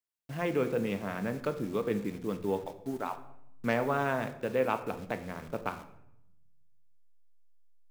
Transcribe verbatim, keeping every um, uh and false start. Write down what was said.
ให้โดยเสน่หานั้นก็ถือว่าเป็นสินส่วนตัวของผู้รับแม้ว่าจะได้รับหลังแต่งงานก็ตาม